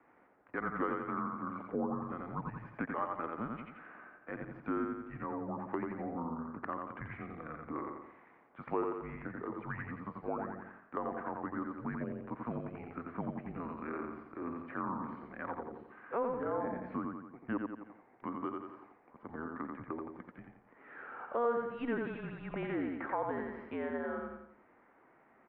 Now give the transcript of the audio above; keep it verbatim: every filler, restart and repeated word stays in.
energize their, their supporters and really stick on message. And instead, you know, we're fighting over the Constitution. And uh, just last week, I, I was reading this this morning, Donald Trump, I guess, labeled the Philippines and Filipinos as, as terrorists and animals. Oh, no. And it's like, yep, that's, that's America twenty sixteen. Uh, you know, you, you made a comment in, um,